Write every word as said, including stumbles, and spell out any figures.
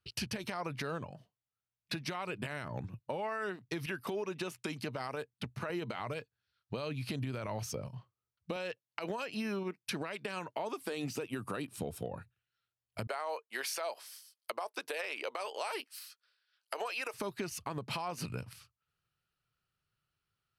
to take out a journal, to jot it down. Or if you're cool to just think about it, to pray about it, well, you can do that also. But I want you to write down all the things that you're grateful for about yourself, about the day, about life. I want you to focus on the positive.